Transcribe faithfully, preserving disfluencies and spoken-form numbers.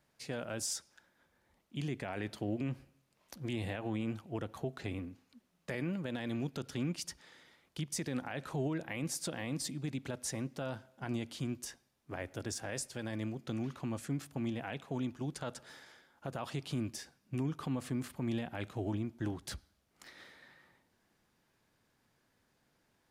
als illegale Drogen wie Heroin oder Kokain. Denn wenn eine Mutter trinkt, gibt sie den Alkohol eins zu eins über die Plazenta an ihr Kind weiter. Das heißt, wenn eine Mutter null Komma fünf Promille Alkohol im Blut hat, hat auch ihr Kind null Komma fünf Promille Alkohol im Blut.